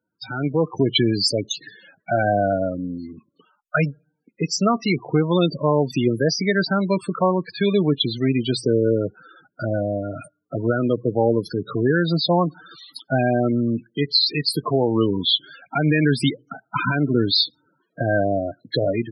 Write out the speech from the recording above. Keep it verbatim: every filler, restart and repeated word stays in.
handbook, which is like, um, I, it's not the equivalent of the Investigator's Handbook for Call of Cthulhu, which is really just a, uh, a roundup of all of the careers and so on. Um, it's, it's the core rules. And then there's the Handler's, uh, guide,